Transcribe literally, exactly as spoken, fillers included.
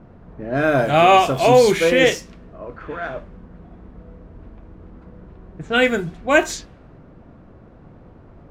Yeah. Oh, oh shit. Oh crap. It's not even... What?